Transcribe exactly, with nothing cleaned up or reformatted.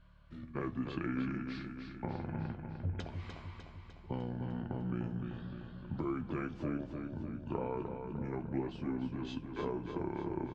at this age. Um, um, I mean, I'm very thankful. God, you know, blessed me with this as uh,